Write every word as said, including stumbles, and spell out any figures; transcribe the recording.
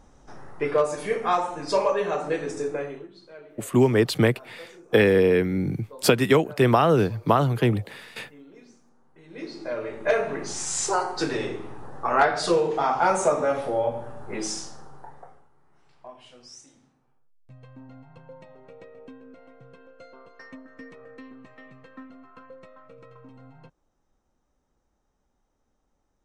Hun fluer med et smæk. Øh, så det, jo, det er meget, meget håndgribeligt. Every Saturday. All right, so our answer therefore is option C.